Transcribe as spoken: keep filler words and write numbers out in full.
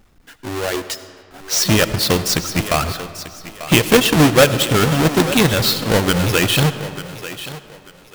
Right. See episode sixty-five. He officially registered with the Guinness Organization